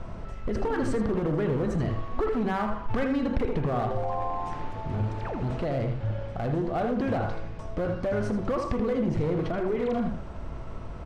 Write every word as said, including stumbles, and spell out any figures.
It's quite a simple little riddle, isn't it? Quickly now, bring me the pictograph. Okay, I will, I will do that. But there are some gossiping ladies here which I really want to